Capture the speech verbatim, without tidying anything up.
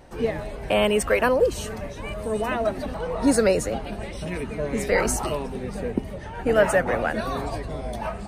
Yeah. And he's great on a leash. For a while. He's amazing. He's very sweet. He loves everyone.